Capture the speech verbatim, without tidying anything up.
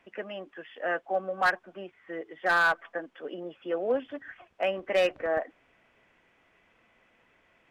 medicamentos, como o Marco disse, já, portanto, inicia hoje a entrega